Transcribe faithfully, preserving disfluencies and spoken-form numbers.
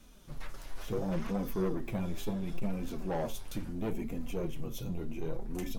So on point for every county, so many counties have lost significant judgments in their jail recently.